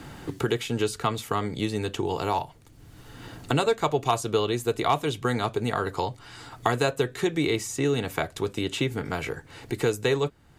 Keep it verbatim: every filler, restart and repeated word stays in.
Prediction just comes from using the tool at all. Another couple possibilities that the authors bring up in the article are that there could be a ceiling effect with the achievement measure, because they look